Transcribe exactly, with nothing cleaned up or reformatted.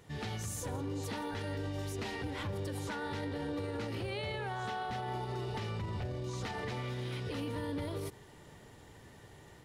Sometimes you have to find a new hero, even if